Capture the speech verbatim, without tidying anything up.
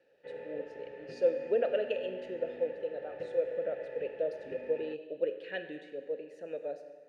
towards it. And so we're not going to get into the whole thing about soy products, what it does to your body or what it can do to your body. Some of us